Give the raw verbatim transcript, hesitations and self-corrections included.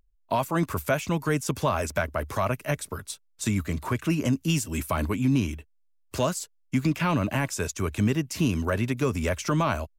Offering professional-grade supplies backed by product experts so you can quickly and easily find what you need. Plus, you can count on access to a committed team ready to go the extra mile